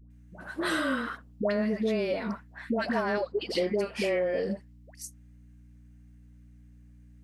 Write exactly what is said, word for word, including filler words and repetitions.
原来是这样，那看来我一直就是